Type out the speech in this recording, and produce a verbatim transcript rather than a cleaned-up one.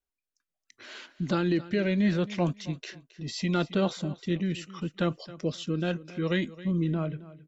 Dans les Pyrénées-Atlantiques, les sénateurs sont élus au scrutin proportionnel plurinominal.